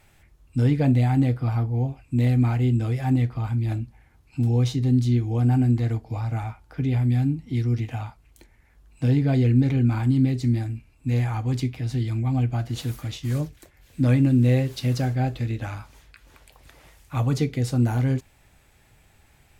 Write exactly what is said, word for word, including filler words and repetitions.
너희가 내 안에 거하고 내 말이 너희 안에 거하면 무엇이든지 원하는 대로 구하라. 그리하면 이루리라. 너희가 열매를 많이 맺으면 내 아버지께서 영광을 받으실 것이요 너희는 내 제자가 되리라. 아버지께서 나를